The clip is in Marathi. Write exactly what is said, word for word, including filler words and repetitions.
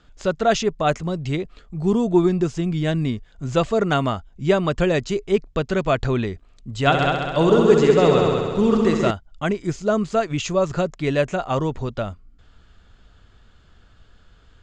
सतराशे पाच मध्ये गुरु गोविंद सिंग यांनी जफरनामा या मथळ्याचे एक पत्र पाठवले, ज्यात औरंगजेबावर क्रूरतेचा आणि इस्लामचा विश्वासघात केल्याचा आरोप होता.